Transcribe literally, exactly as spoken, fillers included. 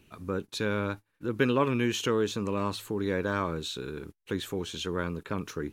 But uh, there have been a lot of news stories in the last forty-eight hours. Uh, police forces around the country